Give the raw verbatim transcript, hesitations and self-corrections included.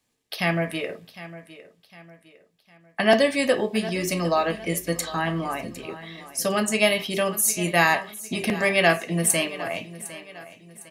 camera view, camera view, camera view. Another view that we'll be Another using a lot of is the timeline view. So once again, if you don't see that, you can bring it up in the same way.